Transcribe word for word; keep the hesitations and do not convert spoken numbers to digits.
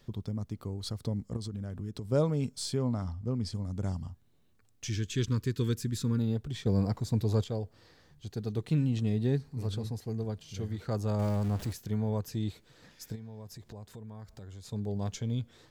touto tematikou sa v tom rozhodne nájdú. Je to veľmi silná, veľmi silná dráma. Čiže tiež na tieto veci by som ani neprišiel, len ako som to začal, že teda do kin nič nejde, mm-hmm. začal som sledovať, čo vychádza na tých streamovacích, streamovacích platformách, takže som bol nadšený.